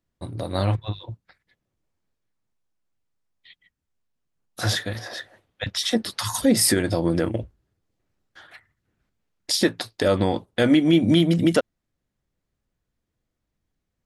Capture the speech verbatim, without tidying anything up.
なんだ、なるほど。確かに確かに。チケット高いっすよね、多分でも。チケットってあの、いや、み、み、み、見た